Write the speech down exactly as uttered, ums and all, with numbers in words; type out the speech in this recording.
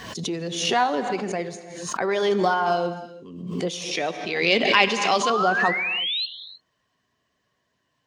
to do this show is because I just, I really love this show, period. I just also love how